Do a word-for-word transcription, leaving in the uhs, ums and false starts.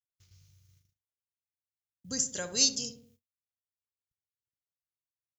быстро выйди